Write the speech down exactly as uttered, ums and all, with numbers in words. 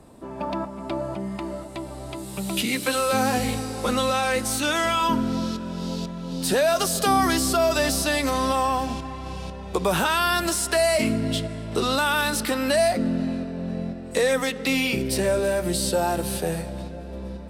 Keep it light when the lights are on. Tell the story so they sing along. But behind the stage, the lines connect. Every detail, every side effect.